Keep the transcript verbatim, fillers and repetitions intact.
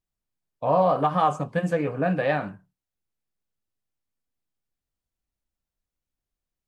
اه لها عاصمتين زي هولندا يعني.